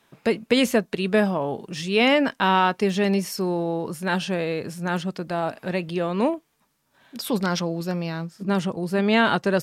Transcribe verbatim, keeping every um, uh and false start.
päťdesiat príbehov žien a tie ženy sú z, našej, z nášho teda regiónu. Sú z nášho územia. Z nášho územia a teda